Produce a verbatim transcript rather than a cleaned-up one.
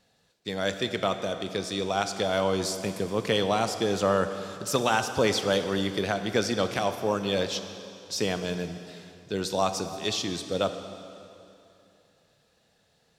You know, I think about that because the Alaska, I always think of, okay, Alaska is our, it's the last place, right, where you could have, because, you know, California, salmon, and there's lots of issues, but up